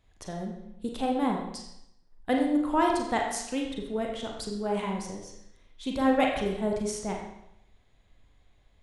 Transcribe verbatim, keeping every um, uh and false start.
turn, he came out, and in the quiet of that street of workshops and warehouses, she directly heard his step.